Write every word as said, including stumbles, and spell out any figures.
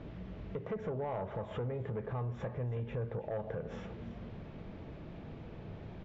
It takes a while for swimming to become second nature to otters.